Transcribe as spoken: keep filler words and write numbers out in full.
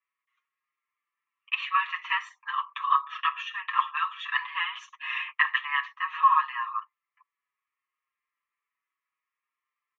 Ich wollte testen, ob du am Stoppschild auch wirklich anhältst, erklärte der Fahrlehrer.